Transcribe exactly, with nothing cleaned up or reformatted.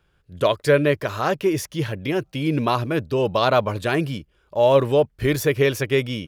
Doctor نے کہا کہ اس کی ہڈیاں تین ماہ میں دوبارہ بڑھ جائیں گی اور وہ پھر سے کھیل سکے گی۔